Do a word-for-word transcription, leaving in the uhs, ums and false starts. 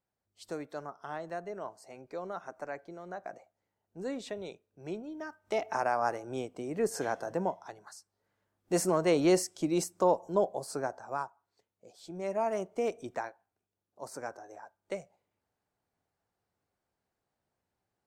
人々の間での宣教の働きの中で、随所に身になって現れ見えている姿でもあります。ですので、イエス・キリストのお姿は、秘められていたお姿であって、